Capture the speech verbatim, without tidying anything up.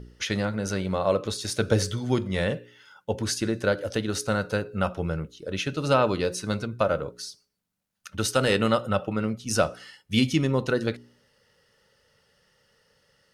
už je nějak nezajímá, ale prostě jste bezdůvodně opustili trať a teď dostanete napomenutí. A když je to v závodě, si vem ten paradox, dostane jedno napomenutí za vyjetí mimo trať, ve